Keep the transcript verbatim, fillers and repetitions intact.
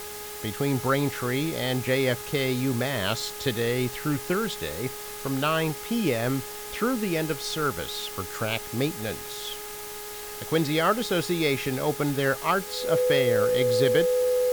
between Braintree and J F K UMass today through Thursday from nine p.m. through the end of service for track maintenance. The Quincy Art Association opened their Arts Affair exhibit